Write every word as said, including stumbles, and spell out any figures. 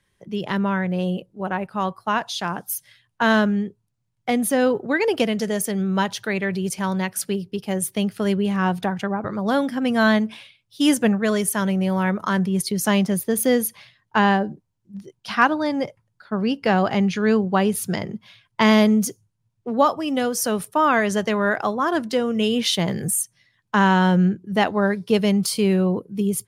the mRNA, what I call clot shots. Um, and so we're going to get into this in much greater detail next week because thankfully we have Doctor Robert Malone coming on. He's been really sounding the alarm on these two scientists. This is uh, Katalin Karikó and Drew Weissman. And what we know so far is that there were a lot of donations um, that were given to these